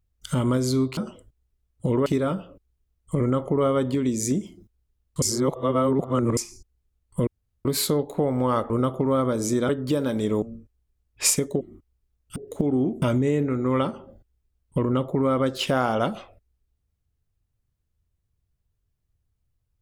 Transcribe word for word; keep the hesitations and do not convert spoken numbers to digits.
amazuuka olwakira olunaku lw'abajulizi olusooka omwaka olunaku lw'abazira jjananiro ssekukulu ameenunula olunaku lw'abakyala